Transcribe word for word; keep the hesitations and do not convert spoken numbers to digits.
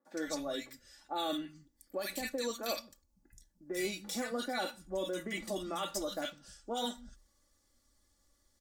characters alike. Um, why can't they look up? They can't look up. Well, they're being told not to look up. Well,